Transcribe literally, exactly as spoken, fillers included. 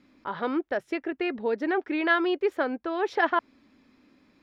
अहं तस्य कृते भोजनं क्रीणामि इति सन्तोषः।